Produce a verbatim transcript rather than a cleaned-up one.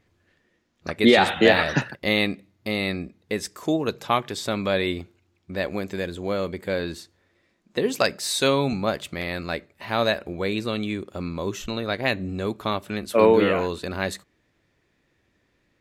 Like it's yeah, just bad. Yeah. And and it's cool to talk to somebody that went through that as well, because there's like so much, man, like how that weighs on you emotionally. Like I had no confidence with oh, girls yeah. in high school.